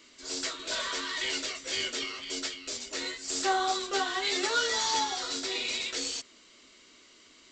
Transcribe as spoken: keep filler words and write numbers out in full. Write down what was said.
Somebody who loves me.